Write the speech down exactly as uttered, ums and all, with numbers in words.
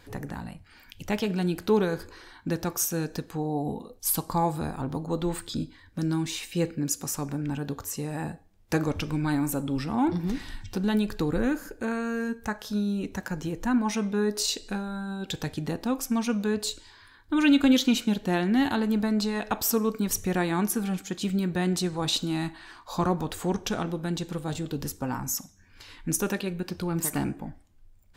i tak dalej. I tak jak dla niektórych detoksy typu sokowe albo głodówki będą świetnym sposobem na redukcję tego, czego mają za dużo, mhm. to dla niektórych y, taki, taka dieta może być, y, czy taki detoks może być, no może niekoniecznie śmiertelny, ale nie będzie absolutnie wspierający, wręcz przeciwnie, będzie właśnie chorobotwórczy albo będzie prowadził do dysbalansu. Więc to tak jakby tytułem tak. wstępu.